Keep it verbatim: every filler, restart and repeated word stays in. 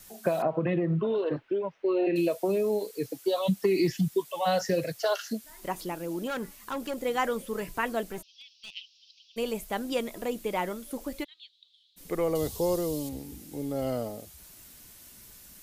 a poner en duda el triunfo del apruebo, efectivamente es un punto más hacia el rechazo. Tras la reunión, aunque entregaron su respaldo al presidente, ellos también reiteraron sus cuestionamientos. Pero a lo mejor una